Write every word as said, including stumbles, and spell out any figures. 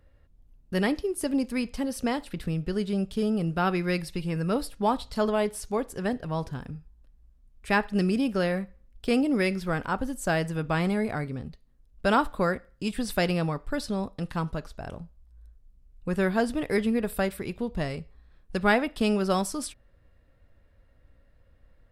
The nineteen seventy-three tennis match between Billie Jean King and Bobby Riggs became the most watched televised sports event of all time. Trapped in the media glare, King and Riggs were on opposite sides of a binary argument, but off-court, each was fighting a more personal and complex battle. With her husband urging her to fight for equal pay, the private King was also